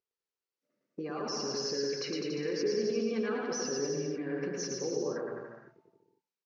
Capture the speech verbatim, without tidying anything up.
He also served two years as a Union officer in the American Civil War.